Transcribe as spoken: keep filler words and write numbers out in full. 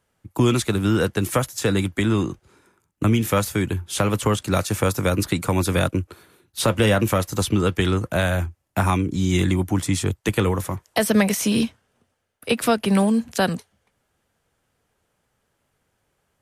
guderne skal da vide, at den første til at lægge et billede ud, når min førstfødte, Salvatore Schillaci, første verdenskrig kommer til verden, så bliver jeg den første, der smider et billede af, af ham i Liverpool t-shirt. Det kan jeg love dig for. Altså man kan sige, ikke for at give nogen sådan